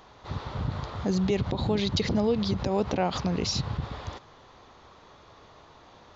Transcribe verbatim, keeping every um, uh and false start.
сбер похожие технологии того трахнулись